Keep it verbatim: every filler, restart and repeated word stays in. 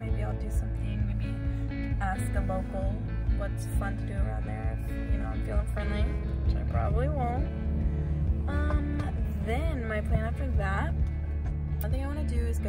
Maybe I'll do something, maybe ask a local what's fun to do around there if, you know, I'm feeling friendly, which I probably won't. Um, then my plan after that, one thing I want to do is go